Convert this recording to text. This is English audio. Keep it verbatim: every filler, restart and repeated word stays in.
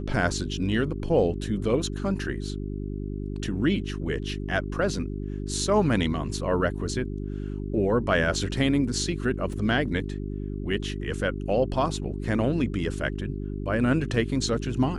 passage near the pole to those countries, to reach which, at present, so many months are requisite, or by ascertaining the secret of the magnet, which, if at all possible, can only be effected by an undertaking such as mine.